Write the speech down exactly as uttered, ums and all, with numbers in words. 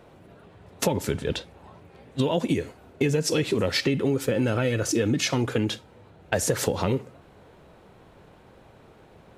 vorgeführt wird. So auch ihr. Ihr setzt euch oder steht ungefähr in der Reihe, dass ihr mitschauen könnt, als der Vorhang